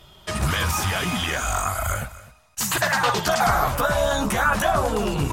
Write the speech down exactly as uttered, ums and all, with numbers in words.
Messi a Ilha. Celta Pancadão.